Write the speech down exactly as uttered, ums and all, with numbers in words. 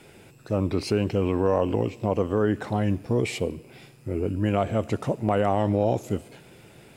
come to think as well, our Lord's not a very kind person. It may not have to cut my arm off if